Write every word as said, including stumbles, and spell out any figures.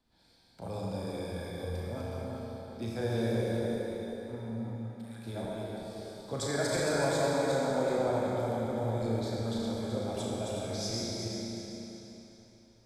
¿Por dónde continuar? Dice Kigami, ¿consideras que todos los hombres son apoyo para que los hombres de visión no se asocien absolutamente? Sí.